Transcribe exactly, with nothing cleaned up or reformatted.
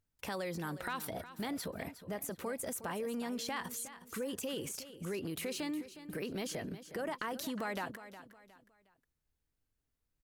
Keller's nonprofit, Mentor, that supports aspiring young chefs. Great taste, great nutrition, great mission. Go to I Q bar dot com.